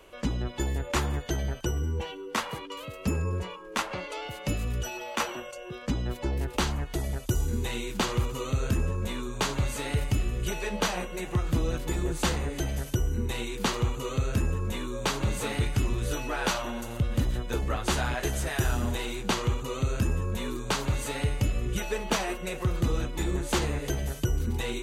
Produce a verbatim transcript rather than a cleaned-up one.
Neighborhood music.